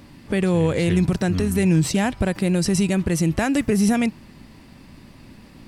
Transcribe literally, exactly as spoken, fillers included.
pero sí, eh, sí. lo importante mm. es denunciar para que no se sigan presentando, y precisamente